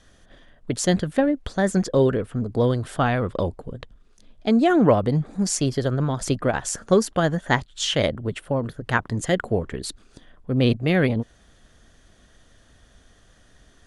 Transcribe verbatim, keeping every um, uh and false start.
which sent a very pleasant odor from the glowing fire of oak wood, and young Robin was seated on the mossy grass close by the thatched shed which formed the captain's headquarters, where Maid Marian